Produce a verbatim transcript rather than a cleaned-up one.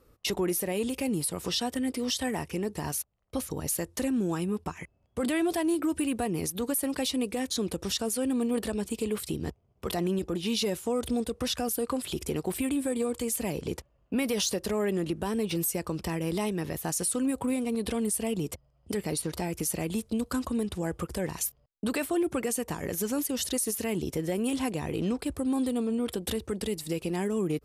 që kur Izraeli ka nisur fushatën e tij ushtarake në Gazë, pothuajse tre muaj më parë. Por deri më tani grupi libanez duket se nuk ka qenë i gatshëm të përshkallëzojë në mënyrë dramatike luftimet. Por tani një përgjigje e fortë mund të përshkallëzojë konfliktin në kufirin verior të Izraelit. Media shtetërore në Liban, agjencia kombëtare e lajmeve, tha se sulmi u krye nga një dron izraelit, ndërkaq zyrtarët izraelit nuk kanë komentuar për këtë rast. Duke folur për gazetarët, zëdhënësi i ushtrisë izraelite Daniel Hagari nuk e përmendi në mënyrë të drejtë për drejtë vdekjen e Arourit,